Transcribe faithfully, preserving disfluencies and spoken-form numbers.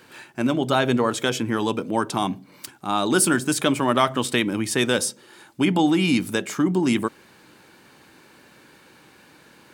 And then we'll dive into our discussion here a little bit more, Tom. Uh, listeners, this comes from our doctrinal statement. We say this: we believe that true believers